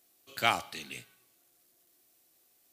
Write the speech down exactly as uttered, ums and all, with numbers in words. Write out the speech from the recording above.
păcatele.